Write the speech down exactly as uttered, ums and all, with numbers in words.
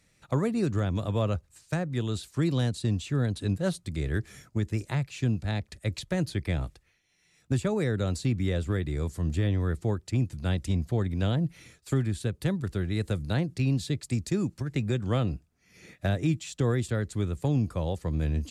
a radio drama about a fabulous freelance insurance investigator with the action-packed expense account. The show aired on C B S Radio from January fourteenth of nineteen forty-nine through to September thirtieth of nineteen sixty-two. Pretty good run. Uh, each story starts with a phone call from an